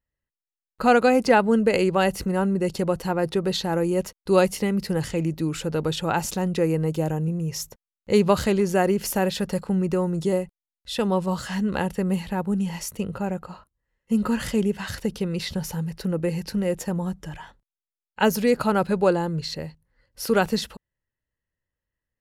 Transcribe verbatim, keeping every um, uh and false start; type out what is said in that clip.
کارگاه جوون به ایوا اطمینان میده که با توجه به شرایط دوایت نمیتونه خیلی دور شده باشه و اصلاً جای نگرانی نیست. ایوا خیلی ظریف سرشو تکون میده و میگه شما واقعاً مرد مهربونی هستین کارگاه. انگار خیلی وقته که میشناسمتون و بهتون اعتماد دارم. از روی کاناپه بلند میشه. صورتش پ...